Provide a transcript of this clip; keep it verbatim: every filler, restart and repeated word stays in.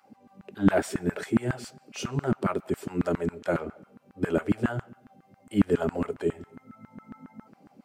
Las energías son una parte fundamental de la vida y de la muerte.